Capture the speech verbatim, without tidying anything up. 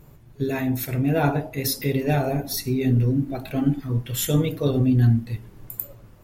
La enfermedad es heredada siguiendo un patrón autosómico dominante.